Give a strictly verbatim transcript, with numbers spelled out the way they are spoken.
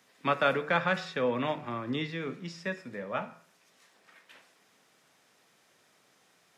またルカはち章のにじゅういち節では、